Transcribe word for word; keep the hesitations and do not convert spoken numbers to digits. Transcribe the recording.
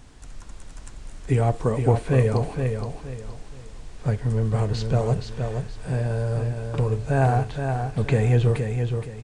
the opera Orfeo. If I can remember how to spell it. Uh, go to that. Okay, here's okay. Here's okay.